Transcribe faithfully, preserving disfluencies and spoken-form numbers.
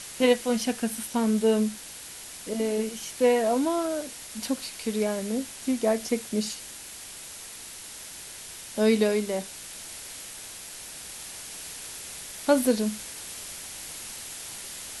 Telefon şakası sandım. Ee, işte ama çok şükür yani ki gerçekmiş. Öyle öyle. Hazırım.